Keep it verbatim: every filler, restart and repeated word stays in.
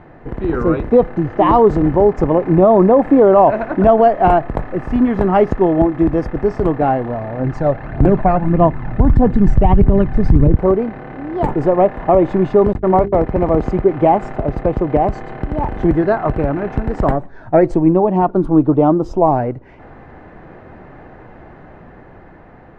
Fear, right? fifty thousand volts of electricity. No, no fear at all. You know what? Uh, seniors in high school won't do this, but this little guy will. And so, no problem at all. We're touching static electricity, right, Cody? Yeah. Is that right? All right, should we show Mister Mark our kind of our secret guest, our special guest? Yeah. Should we do that? Okay, I'm going to turn this off. All right, so we know what happens when we go down the slide.